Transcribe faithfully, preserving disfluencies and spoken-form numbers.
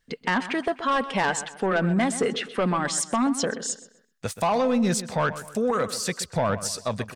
after the podcast for a message from our sponsors. The following is part four of six parts of the